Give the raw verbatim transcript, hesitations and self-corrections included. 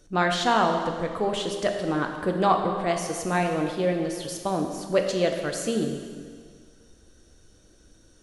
Marshal, the precocious diplomat, could not repress a smile on hearing this response, which he had foreseen.